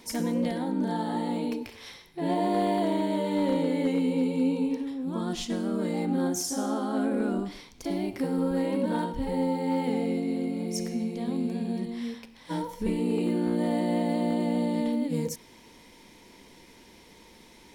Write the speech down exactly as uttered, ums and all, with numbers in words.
coming down like rain. Wash away my sorrow, take away my pain. It's coming down like I feel it. It's